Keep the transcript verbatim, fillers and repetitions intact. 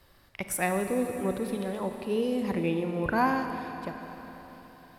X L itu menurutku sinyalnya oke, harganya murah,